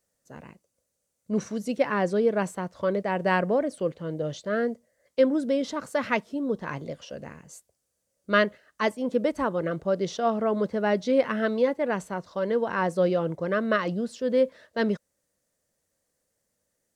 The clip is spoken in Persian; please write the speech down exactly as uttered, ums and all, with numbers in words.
گذارد. نفوذی که اعضای رصدخانه در دربار سلطان داشتند، امروز به یک شخص حکیم متعلق شده است. من از اینکه بتوانم پادشاه را متوجه اهمیت رصدخانه و اعضای آن کنم مأیوس شده و می